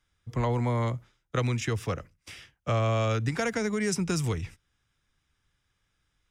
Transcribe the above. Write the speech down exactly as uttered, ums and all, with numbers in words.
până la urmă rămân și eu fără. Uh, din care categorie sunteți voi?